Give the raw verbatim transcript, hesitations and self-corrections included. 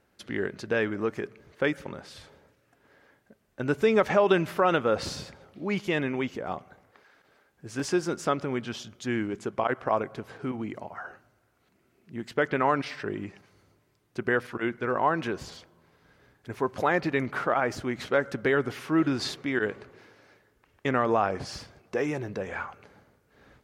Spirit. Today we look at faithfulness. And the thing I've held in front of us week in and week out is this isn't something we just do. It's a byproduct of who we are. You expect an orange tree to bear fruit that are oranges. And if we're planted in Christ, we expect to bear the fruit of the Spirit in our lives, day in and day out.